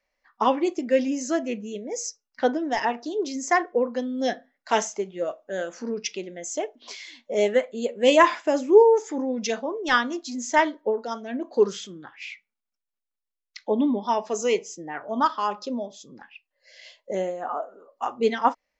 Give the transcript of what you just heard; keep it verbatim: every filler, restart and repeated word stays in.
Avreti galiza dediğimiz kadın ve erkeğin cinsel organını kastediyor e, furuç kelimesi. E, ve, ve yahfazu furucahum, yani cinsel organlarını korusunlar. Onu muhafaza etsinler, ona hakim olsunlar. E, beni affedin,